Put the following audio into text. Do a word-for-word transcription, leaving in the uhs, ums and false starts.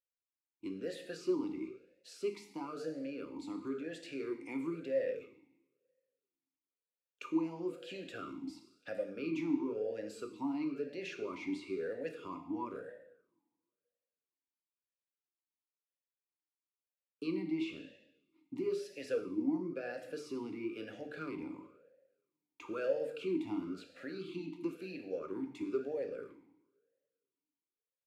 In this facility, six thousand meals are produced here every day. twelve Q-Tons have a major role in supplying the dishwashers here with hot water. In addition, this is a warm bath facility in Hokkaido. twelve Q-Tons preheat the feed water to the boiler.